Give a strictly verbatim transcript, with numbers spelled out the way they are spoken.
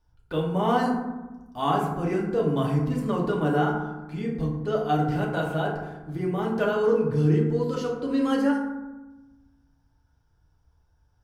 कमाल! आजपर्यंत माहितीच नव्हतं मला की फक्त अर्ध्या तासात विमानतळावरून घरी पोहोचू शकतो मी माझ्या.